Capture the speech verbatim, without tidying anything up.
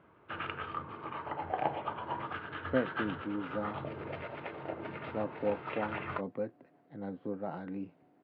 Fred De Souza, Lau Kuo Kwong Robert, and Aziza Ali.